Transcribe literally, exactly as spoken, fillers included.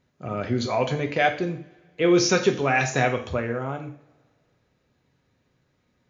Uh, he was alternate captain. It was such a blast to have a player on.